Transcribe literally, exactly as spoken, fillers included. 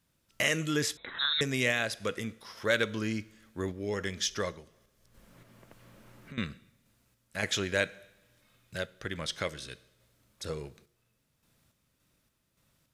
endless in the ass, but incredibly rewarding struggle. Hmm. Actually, that that pretty much covers it. So